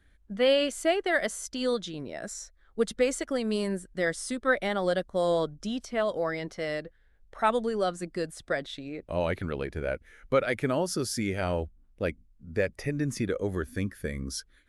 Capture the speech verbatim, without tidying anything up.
They say they're a STEEL genius, which basically means they're super analytical, detail-oriented, probably loves a good spreadsheet. Oh, I can relate to that. But I can also see how, like, that tendency to overthink things